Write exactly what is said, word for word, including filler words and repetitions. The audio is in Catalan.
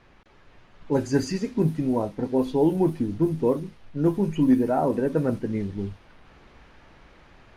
L'exercici continuat per qualsevol motiu d'un torn no consolidarà el dret a mantenir-lo.